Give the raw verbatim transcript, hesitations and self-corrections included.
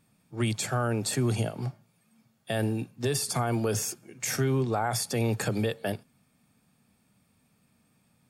return to him. And this time with true, lasting commitment.